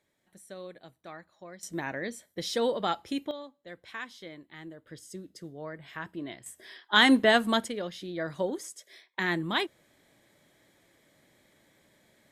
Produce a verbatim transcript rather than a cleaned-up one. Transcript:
Episode of Dark Horse Matters, the show about people, their passion, and their pursuit toward happiness. I'm Bev Matayoshi, your host, and my